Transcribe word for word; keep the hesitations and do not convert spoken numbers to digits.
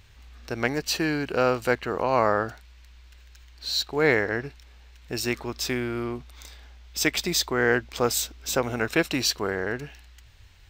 the magnitude of vector r squared is equal to sixty squared plus seven hundred fifty squared